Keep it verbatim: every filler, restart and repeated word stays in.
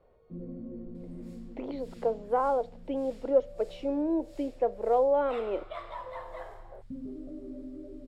Ты же сказала, что ты не врешь. Почему ты соврала мне?